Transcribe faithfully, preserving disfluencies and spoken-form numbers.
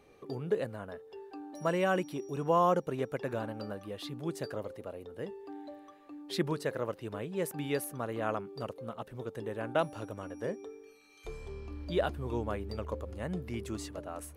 ഉണ്ട് എന്നാണ് മലയാളിക്ക് ഒരുപാട് പ്രിയപ്പെട്ട ഗാനങ്ങൾ നൽകിയ ഷിബു ചക്രവർത്തി പറയുന്നത്. Shibu ചക്രവർത്തിയുമായി S B S Malayalam നടത്തുന്ന അഭിമുഖത്തിന്റെ രണ്ടാം ഭാഗമാണിത്. ഈ അഭിമുഖവുമായി നിങ്ങൾക്കൊപ്പം ഞാൻ ദിജു ശിവദാസ്.